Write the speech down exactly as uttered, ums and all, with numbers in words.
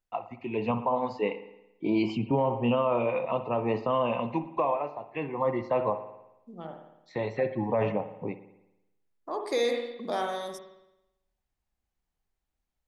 vu que les gens pensent, et, et surtout en venant, euh, en traversant, en tout cas, voilà, ça traite vraiment de ça, quoi. Ouais. C'est cet ouvrage-là, oui. Ok, ben